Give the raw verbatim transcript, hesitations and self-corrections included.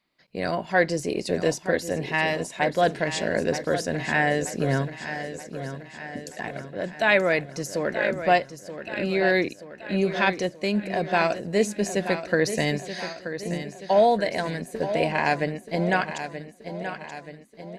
you know, heart disease, or this person has high blood pressure, or this person has, you know, has, you know, I don't know, a thyroid disorder, but you're, you have to think about this specific person, and all the ailments that they have, and, and not, and not, and